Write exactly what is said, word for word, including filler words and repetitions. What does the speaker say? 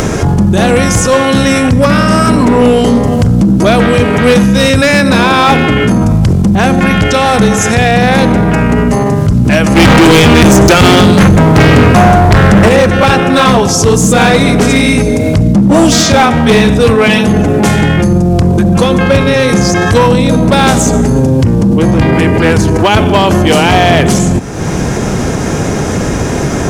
There is only one room where we breathe in and out. Every thought is heard, every doing is done. A partner of society who shall pay the rent. The company is going past with the papers wipe off your ass.